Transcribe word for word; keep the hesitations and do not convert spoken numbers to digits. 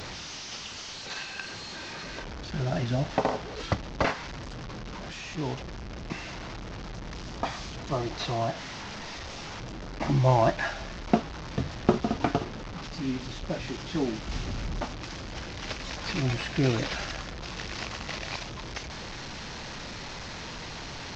So that is off. Short, very tight. I might have to use a special tool to unscrew it.